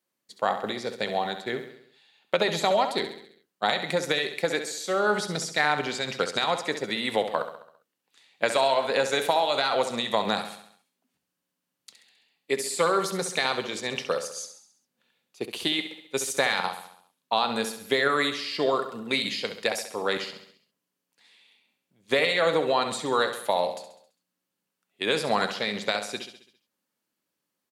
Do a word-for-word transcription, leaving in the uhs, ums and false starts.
properties if they wanted to, but they just don't want to, right? Because they because it serves Miscavige's interest. Now let's get to the evil part. As all of, as if all of that wasn't evil enough. It serves Miscavige's interests to keep the staff on this very short leash of desperation. They are the ones who are at fault. He doesn't want to change that situation.